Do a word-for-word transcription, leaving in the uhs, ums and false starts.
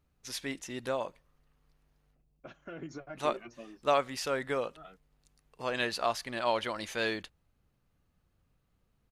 to speak to your dog. Exactly. That, That's that would be so good. Like, you know, just asking it, oh, do you want any food?